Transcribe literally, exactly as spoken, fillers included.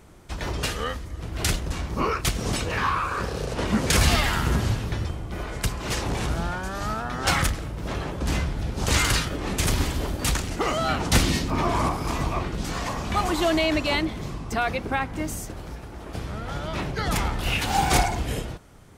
What was your name again? Target practice?